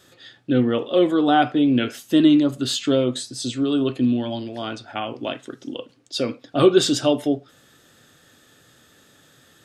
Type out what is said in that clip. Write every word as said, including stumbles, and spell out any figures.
No real overlapping, no thinning of the strokes. This is really looking more along the lines of how I would like for it to look. So I hope this is helpful.